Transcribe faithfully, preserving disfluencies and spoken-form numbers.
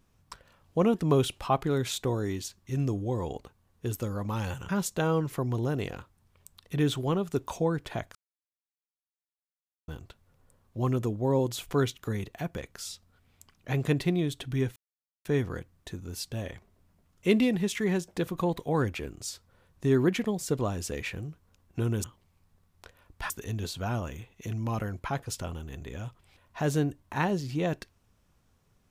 One of the most popular stories in the world is the Ramayana, passed down for millennia. It is one of the core texts, one of the world's first great epics, and continues to be a favorite to this day. Indian history has difficult origins. The original civilization, known as the Indus Valley in modern Pakistan and India, has an as yet